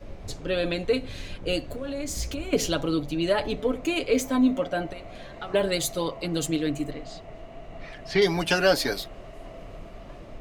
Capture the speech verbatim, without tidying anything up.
Brevemente, eh, ¿cuál es, qué es la productividad y por qué es tan importante hablar de esto en dos mil veintitrés? Sí, muchas gracias.